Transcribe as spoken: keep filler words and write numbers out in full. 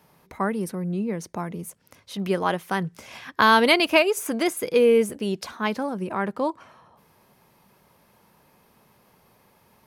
parties or New Year's parties. Should be a lot of fun. Um, in any case, this is the title of the article.